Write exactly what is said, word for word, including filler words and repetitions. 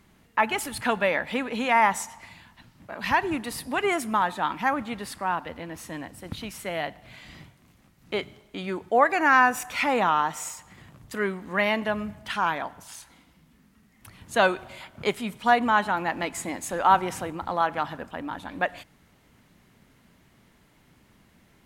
I guess it was Colbert. He, he asked, how do you just, what is Mahjong? How would you describe it in a sentence? And she said, it, you organize chaos through random tiles. So if you've played Mahjong, that makes sense. So obviously, a lot of y'all haven't played Mahjong. But